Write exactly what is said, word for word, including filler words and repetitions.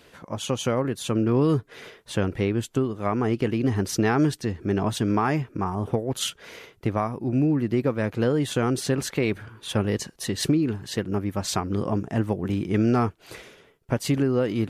Og så sørgeligt som noget. Søren Papes død rammer ikke alene hans nærmeste, men også mig meget hårdt. Det var umuligt ikke at være glad i Sørens selskab, så let til smil, selv når vi var samlet om alvorlige emner. Partileder i